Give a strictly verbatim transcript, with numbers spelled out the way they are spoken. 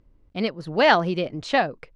And it was well he didn't choke.